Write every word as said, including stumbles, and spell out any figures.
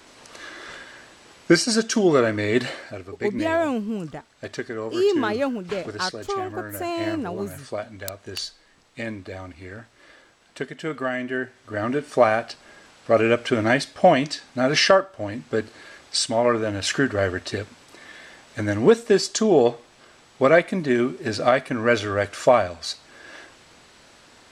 This is a tool that I made out of a big nail. I took it over to with a sledgehammer and a anvil, and I flattened out this end down here. I took it to a grinder, ground it flat, brought it up to a nice point, not a sharp point, but smaller than a screwdriver tip. And then with this tool, what I can do is I can resurrect files.